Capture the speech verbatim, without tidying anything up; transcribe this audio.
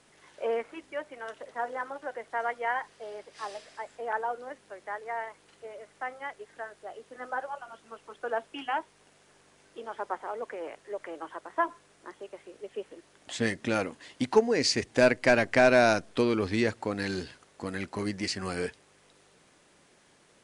eh, sitios y no sabíamos lo que estaba ya eh, al, al lado nuestro, Italia, eh, España y Francia. Y sin embargo no nos hemos puesto las pilas y nos ha pasado lo que lo que nos ha pasado. Así que sí, difícil. Sí, claro. ¿Y cómo es estar cara a cara todos los días con el con el COVID diecinueve?